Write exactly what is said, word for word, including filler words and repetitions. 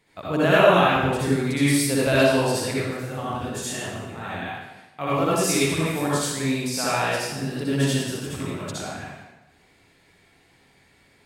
With that, I'm able to reduce the bezels and get rid of the bump in the tin on the iMac. I would love to see a twenty-four screen size and the dimensions of the twenty-one iMac.